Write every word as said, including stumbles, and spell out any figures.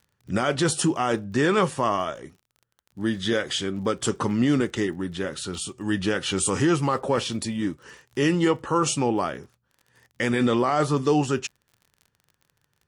not just to identify rejection, but to communicate rejection. Rejection. So here's my question to you. In your personal life and in the lives of those that